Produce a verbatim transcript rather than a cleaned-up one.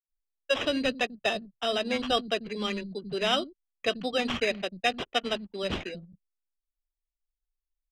S'han detectat elements del patrimoni cultural que puguen ser afectats per l'actuació.